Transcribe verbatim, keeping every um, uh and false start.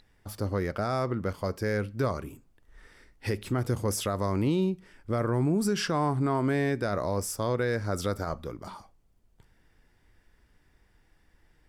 هفته های قبل به خاطر دارین. حکمت خسروانی و رموز شاهنامه در آثار حضرت عبدالبها.